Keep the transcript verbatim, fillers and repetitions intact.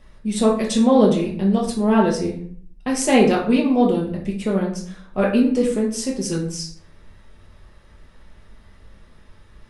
You talk etymology and not morality. I say that we modern Epicureans are indifferent citizens.